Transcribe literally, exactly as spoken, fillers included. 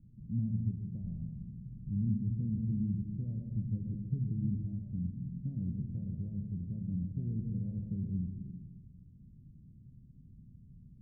not a good spot. And these are things we need to correct because it could be impacting not only the quality of life for the government employees, but also the